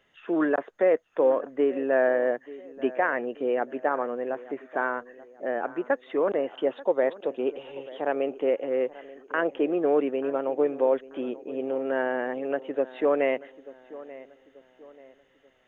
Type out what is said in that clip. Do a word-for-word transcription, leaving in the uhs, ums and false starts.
sull'aspetto del, dei cani che abitavano nella stessa eh, abitazione si è scoperto che eh, chiaramente eh, anche i minori venivano coinvolti in una, in una situazione